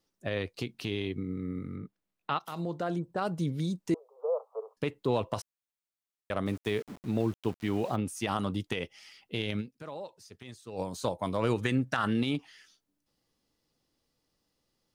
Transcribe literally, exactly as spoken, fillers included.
eh, che, che mh, ha, ha modalità di vite diverse rispetto al passato, chiaramente molto più anziano di te. E, però se penso, non so, quando avevo vent'anni,